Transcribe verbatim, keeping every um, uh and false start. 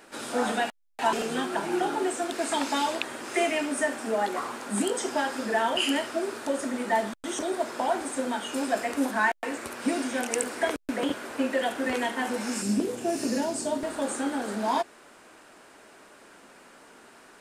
onde vai estar no Natal. Então, começando por São Paulo, teremos aqui, olha, vinte e quatro graus, né, com possibilidade de chuva, pode ser uma chuva até com raios. Rio de Janeiro também, temperatura aí na casa dos vinte e oito graus, só reforçando as nove.